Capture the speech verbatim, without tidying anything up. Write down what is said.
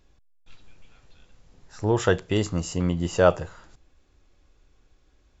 слушать песни семидесятых